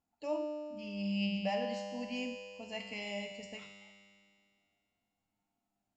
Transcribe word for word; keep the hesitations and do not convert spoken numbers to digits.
Tu di, di bello di studi? Cos'è che, che stai...